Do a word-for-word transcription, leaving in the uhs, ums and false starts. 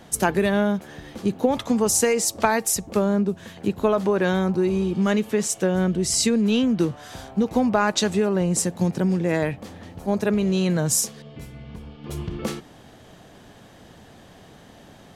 Instagram, e conto com vocês participando e colaborando e manifestando e se unindo no combate à violência contra a mulher, contra meninas.